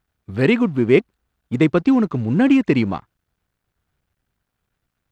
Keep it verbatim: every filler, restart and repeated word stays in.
Very good Vivek! இதைப் பத்தி உனக்கு முன்னாடியே தெரியுமா?